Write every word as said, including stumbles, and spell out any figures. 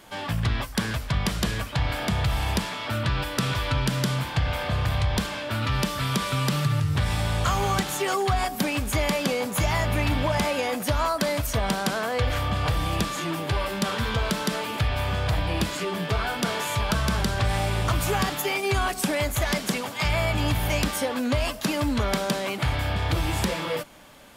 Trance, I'd do anything to make you mine.